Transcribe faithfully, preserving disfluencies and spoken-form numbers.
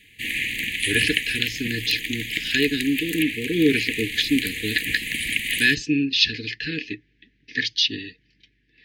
Урилга тараасан ажилтнууд хаяг андууран буруу урилга өгсөн тохиолдол байсан шалгалтаа илэрчээ.